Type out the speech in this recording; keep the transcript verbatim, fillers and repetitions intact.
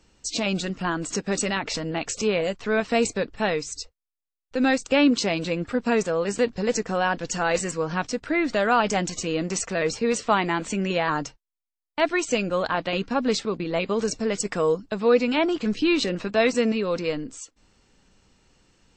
change and plans to put in action next year through a Facebook post. The most game-changing proposal is that political advertisers will have to prove their identity and disclose who is financing the ad. Every single ad they publish will be labeled as political, avoiding any confusion for those in the audience.